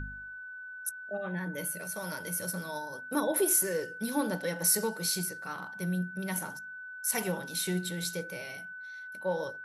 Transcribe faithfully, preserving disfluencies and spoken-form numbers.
そうなんですよ。そうなんですよ。その、まあ、オフィス、日本だとやっぱすごく静かで、み、皆さん作業に集中してて、でこう、